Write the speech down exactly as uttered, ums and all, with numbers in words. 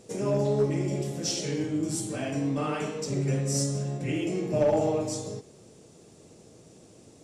No need for shoes when my ticket's been bought.